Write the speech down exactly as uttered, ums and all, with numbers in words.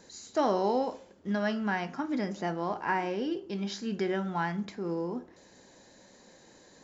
so knowing my confidence level I initially didn't want to